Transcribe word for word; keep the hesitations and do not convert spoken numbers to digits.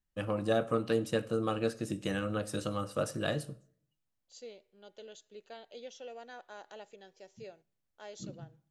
Mejor ya de pronto hay ciertas marcas que sí tienen un acceso más fácil a eso. Sí, no te lo explican. Ellos solo van a, a- a la financiación, a eso van.